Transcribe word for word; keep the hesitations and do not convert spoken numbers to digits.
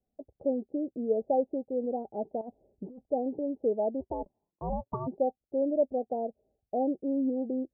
खंयचीय E S I C केंद्रां आसा जीं कॅन्टीन सेवा दितात आनी तांचो केंद्र प्रकार एम ई यू डी